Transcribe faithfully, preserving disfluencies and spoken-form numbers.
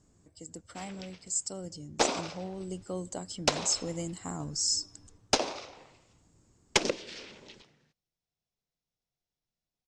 is the primary custodians and hold legal documents within house.